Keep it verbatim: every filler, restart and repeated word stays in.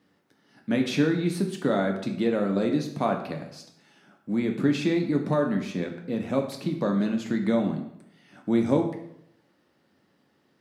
Make sure you subscribe to get our latest podcast. We appreciate your partnership. It helps keep our ministry going. We hope